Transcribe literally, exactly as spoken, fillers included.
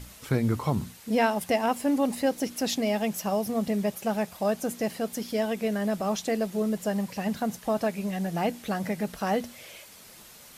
Fällen gekommen? Ja, auf der A fünfundvierzig zwischen Ehringshausen und dem Wetzlarer Kreuz ist der vierzigjährige in einer Baustelle wohl mit seinem Kleintransporter gegen eine Leitplanke geprallt.